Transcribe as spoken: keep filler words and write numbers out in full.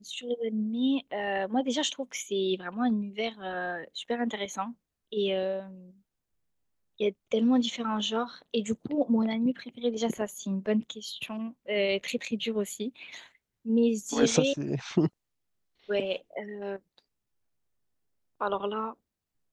Sur les animés, euh, moi déjà je trouve que c'est vraiment un univers euh, super intéressant et euh, il y a tellement différents genres et du coup mon anime préféré déjà ça c'est une bonne question, euh, très très dure aussi, mais je Ouais, ça dirais c'est. ouais, euh, alors là.